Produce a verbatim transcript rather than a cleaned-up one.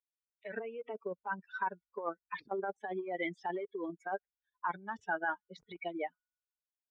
Erraietako punk hardcore asaldatzailearen zaletuontzat arnasa da estrikaila.